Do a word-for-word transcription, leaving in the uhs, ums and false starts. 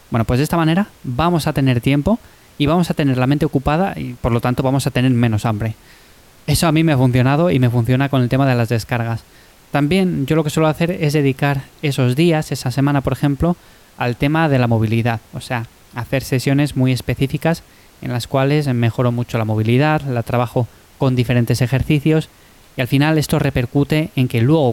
Bueno, pues de esta manera vamos a tener tiempo y vamos a tener la mente ocupada y por lo tanto vamos a tener menos hambre. Eso a mí me ha funcionado y me funciona con el tema de las descargas. También yo lo que suelo hacer es dedicar esos días, esa semana por ejemplo, al tema de la movilidad. O sea, hacer sesiones muy específicas en las cuales mejoro mucho la movilidad, la trabajo con diferentes ejercicios y al final esto repercute en que luego